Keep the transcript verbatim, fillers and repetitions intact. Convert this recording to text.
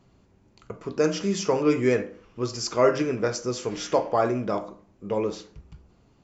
A potentially stronger yuan was discouraging investors from stockpiling do- dollars